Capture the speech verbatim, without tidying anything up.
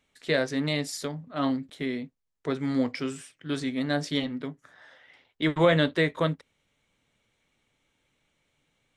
que hacen esto, aunque pues muchos lo siguen haciendo. Y bueno, te conté